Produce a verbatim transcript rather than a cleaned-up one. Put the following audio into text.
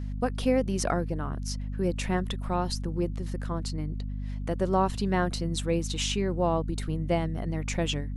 What cared these Argonauts, who had tramped across the width of the continent, that the lofty mountains raised a sheer wall between them and their treasure?